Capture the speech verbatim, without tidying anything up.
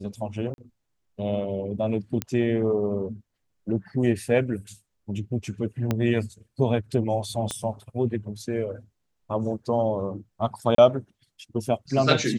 étrangers. Euh, d'un autre côté, euh, le coût est faible. Du coup, tu peux te nourrir correctement sans, sans trop dépenser euh, un montant euh, incroyable. Tu peux faire C'est plein ça, tu,